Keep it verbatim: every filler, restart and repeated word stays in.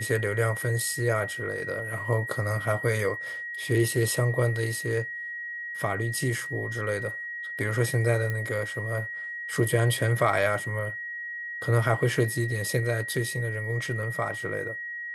一些流量分析啊之类的，然后可能还会有学一些相关的一些法律技术之类的，比如说现在的那个什么数据安全法呀，什么可能还会涉及一点现在最新的人工智能法之类的。